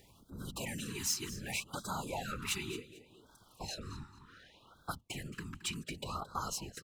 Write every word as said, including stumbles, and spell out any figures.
वितरणीयस्य नष्टताया विषये अहम् अत्यन्तं चिन्तितः आसीत्।